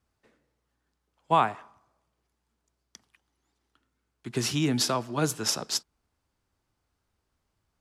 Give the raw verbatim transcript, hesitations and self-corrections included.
Why? Because he himself was the substance.